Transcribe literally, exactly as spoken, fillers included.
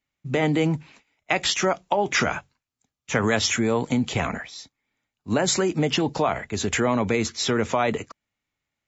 Bending Extra Ultra Terrestrial Encounters. Leslie Mitchell Clark is a Toronto-based certified